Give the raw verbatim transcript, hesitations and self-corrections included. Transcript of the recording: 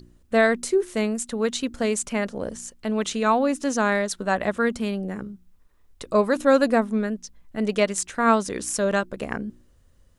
There are two things to which he plays Tantalus, and which he always desires without ever attaining them: to overthrow the government, and to get his trousers sewed up again.